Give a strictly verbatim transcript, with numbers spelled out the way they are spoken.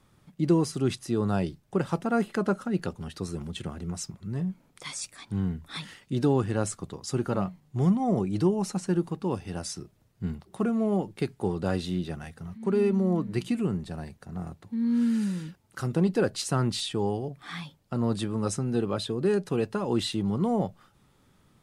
移動する必要ない。これ働き方改革の一つでももちろんありますもんね。確かに、うんはい、移動を減らすこと、それから物を移動させることを減らす、うん、これも結構大事じゃないかな。これもできるんじゃないかなと。うん簡単に言ったら地産地消、はい、あの自分が住んでる場所で採れた美味しいものを